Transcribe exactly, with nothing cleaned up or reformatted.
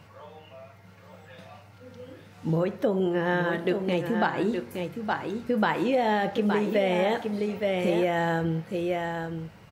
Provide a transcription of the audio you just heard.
Mỗi tuần uh, Mỗi được tuần, ngày thứ bảy, được ngày thứ bảy, thứ bảy uh, Kim Ly về, Kim Ly về thì uh, thì uh,